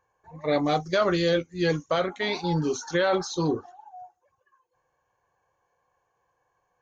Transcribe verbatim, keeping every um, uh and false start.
Ramat Gabriel y el Parque Industrial Sur.